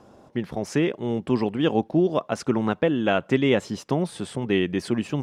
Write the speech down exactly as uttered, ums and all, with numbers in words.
mille Français ont aujourd'hui recours à ce que l'on appelle la téléassistance. Ce sont des, des solutions de